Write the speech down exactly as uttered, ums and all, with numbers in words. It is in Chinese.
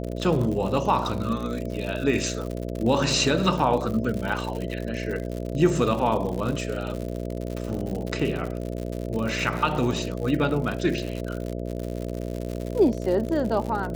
像我的话可能也类似，我鞋子的话我可能会买好一点，但是衣服的话我完全不 care， 我啥都行，我一般都买最便宜的。你鞋子的话